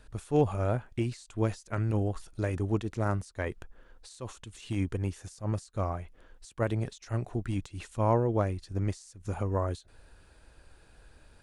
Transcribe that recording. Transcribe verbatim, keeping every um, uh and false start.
Before her, east, west and north, lay the wooded landscape, soft of hue beneath a summer sky, spreading its tranquil beauty far away to the mists of the horizon.